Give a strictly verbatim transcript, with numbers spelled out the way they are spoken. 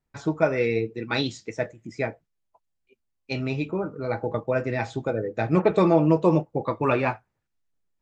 azúcar de, del maíz, que es artificial. En México la Coca-Cola tiene azúcar de verdad. No que tomo, no tomo Coca-Cola ya,